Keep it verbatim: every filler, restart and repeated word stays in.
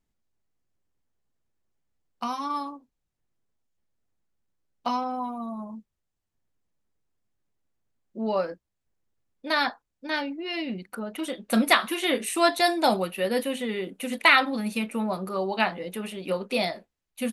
哦哦，我那那粤语歌就是怎么讲？就是说真的，我觉得就是就是大陆的那些中文歌，我感觉就是有点。